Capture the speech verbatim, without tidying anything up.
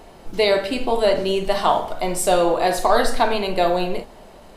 They are people that need the help. And so as far as coming and going,